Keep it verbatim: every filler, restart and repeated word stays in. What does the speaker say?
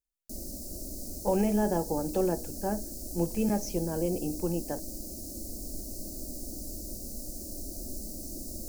Honela dago antolatuta multinazionalen inpunitatea.